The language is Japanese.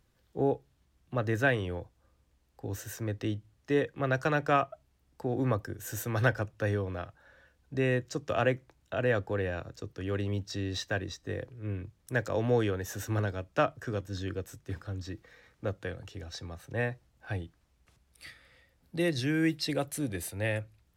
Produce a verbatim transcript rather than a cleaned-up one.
を、まあ、デザインをこう進めていって、まあ、なかなかこううまく進まなかったようなでちょっとあれあれやこれやちょっと寄り道したりして、うん、なんか思うように進まなかったくがつじゅうがつっていう感じだったような気がしますね。はい。でじゅういちがつですね。